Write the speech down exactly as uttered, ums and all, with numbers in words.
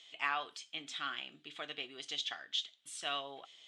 out in time before the baby was discharged. So